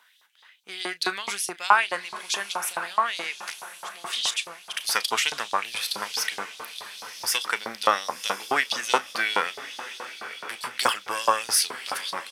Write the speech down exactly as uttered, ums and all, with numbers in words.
Et demain, je sais pas, et l'année prochaine, j'en sais rien, et pff, je m'en fiche, tu vois. Je trouve ça trop chouette d'en parler, justement, parce que on sort quand même d'un, d'un gros épisode de euh, beaucoup girl boss, pas forcément